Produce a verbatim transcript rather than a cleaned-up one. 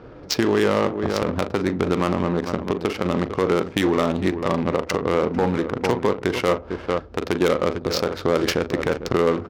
akciója, aztán hetedikben, de már nem emlékszem pontosan, amikor fiú-lány hirtelen bomlik a csoport, és a, tehát ugye a, a szexuális etikettről